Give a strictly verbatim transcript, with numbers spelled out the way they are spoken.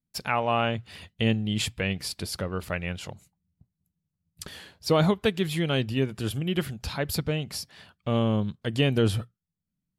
Ally, and niche banks Discover Financial. So I hope that gives you an idea that there's many different types of banks. Um, again, there's